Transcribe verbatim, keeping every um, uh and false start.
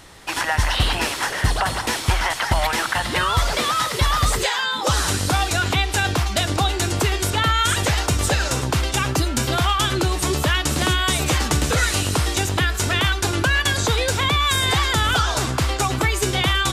like a sheep, but is that all you can do? Throw your hands up, then point them to the sky. Step two, drop to the floor and move from side to side. Step three, just bounce around, come on, I'll show you how. Step four, go crazy now,